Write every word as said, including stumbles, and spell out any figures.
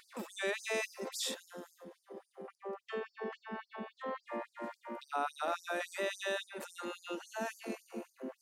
which I am the light.